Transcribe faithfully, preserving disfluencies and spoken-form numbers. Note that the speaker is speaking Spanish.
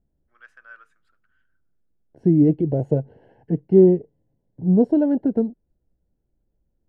una escena de Los Simpsons. Sí, es que pasa. Es que no solamente tan-